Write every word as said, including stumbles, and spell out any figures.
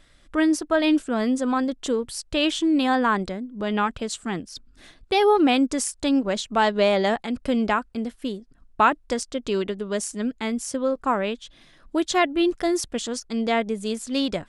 principal influence among the troops stationed near London were not his friends. They were men distinguished by valor and conduct in the field, but destitute of the wisdom and civil courage which had been conspicuous in their deceased leader.